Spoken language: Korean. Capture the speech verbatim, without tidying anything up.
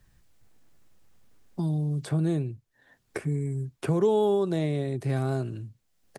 어, 저는 그 결혼에 대한